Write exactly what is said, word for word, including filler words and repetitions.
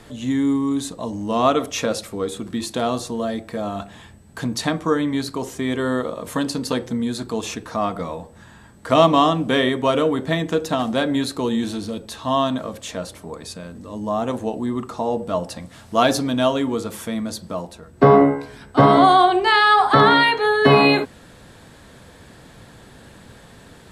Use a lot of chest voice would be styles like uh, contemporary musical theater, for instance like the musical Chicago. Come on babe, why don't we paint the town? That musical uses a ton of chest voice and a lot of what we would call belting. Liza Minnelli was a famous belter. Oh, now I believe.